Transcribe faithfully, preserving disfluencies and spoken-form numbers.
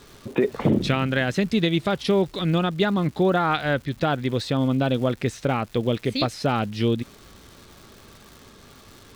Ciao Andrea, sentite, vi faccio, non abbiamo ancora, eh, più tardi possiamo mandare qualche estratto, qualche sì. passaggio di...